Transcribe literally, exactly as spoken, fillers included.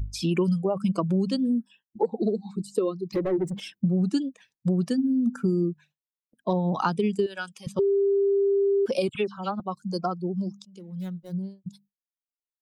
이러는 거야. 그러니까 모든 오, 오, 진짜 완전 대박이지. 모든 모든 그 어, 아들들한테서 그 애를 바라나 봐. 근데 나 너무 웃긴 게 뭐냐면은